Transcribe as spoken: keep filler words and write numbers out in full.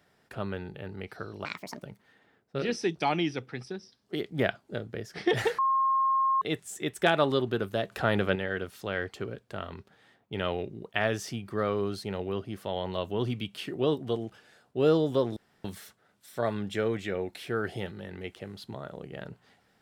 come and, and make her laugh or something. So, did you just say Donnie's a princess? Yeah, uh, basically. it's it's got a little bit of that kind of a narrative flair to it. Um, you know, as he grows, you know, will he fall in love? Will he be cu- will the will the love from JoJo cure him and make him smile again?